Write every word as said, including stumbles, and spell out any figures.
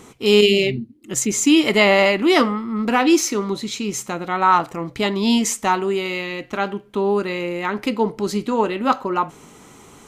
E sì, sì, ed è, lui è un bravissimo musicista, tra l'altro, un pianista, lui è traduttore, anche compositore, lui ha collaborato.